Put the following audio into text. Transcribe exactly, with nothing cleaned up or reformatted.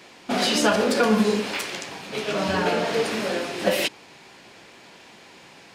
Je suis sa route comme vous. Et voilà.